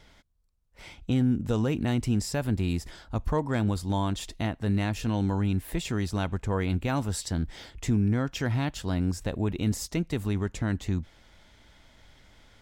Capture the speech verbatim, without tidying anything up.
In the late nineteen seventies, a program was launched at the National Marine Fisheries Laboratory in Galveston to nurture hatchlings that would instinctively return to